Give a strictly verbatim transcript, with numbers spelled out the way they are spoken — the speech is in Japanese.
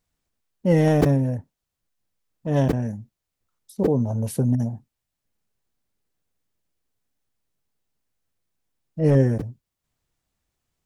ええ、ええ、そうなんですね。ええ、